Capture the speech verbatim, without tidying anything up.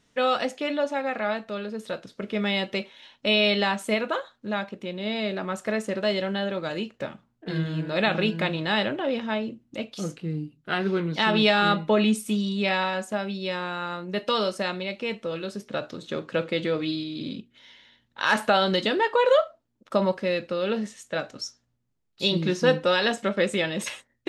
Pero es que los agarraba de todos los estratos, porque imagínate, eh, la cerda, la que tiene la máscara de cerda, ella era una drogadicta y no era rica Ah, ni nada, era una vieja ahí ok. X. Ah, bueno, sí, es Había que... policías, había de todo, o sea, mira que de todos los estratos, yo creo que yo vi, hasta donde yo me acuerdo, como que de todos los estratos, Sí, incluso de sí. todas las profesiones.